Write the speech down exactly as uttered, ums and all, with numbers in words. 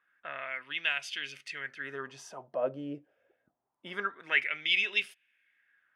uh, remasters of two and three, they were just so buggy. Even, like, immediately